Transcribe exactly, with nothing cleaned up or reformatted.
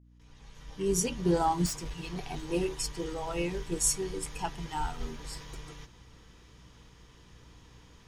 Music belongs to him and lyrics to lawyer Vasilis Kapenaros.